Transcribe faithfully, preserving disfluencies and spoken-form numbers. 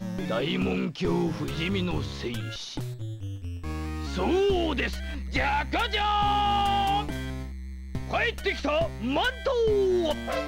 大門橋不死身の戦士。そうです、ジャカジャーン。帰ってきたマント